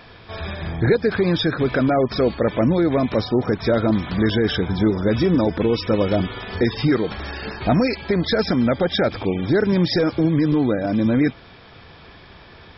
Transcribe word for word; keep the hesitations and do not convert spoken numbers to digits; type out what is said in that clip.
Гэтых і іншых выканаўцаў прапаную вам паслухаць цягам бліжэйшых дзвюх гадзін наўпроставага эфіру. А мы тым часам на пачатку вернемся ў мінулае, а менавіта